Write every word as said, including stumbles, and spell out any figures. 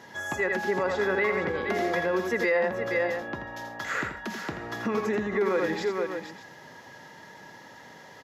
Все-таки больше времени именно у тебя, тебя. Вот и не говоришь, говоришь.